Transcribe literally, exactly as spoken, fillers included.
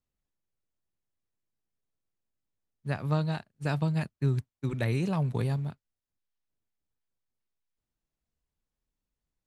Dạ vâng ạ, dạ vâng ạ, từ từ đáy lòng của em ạ.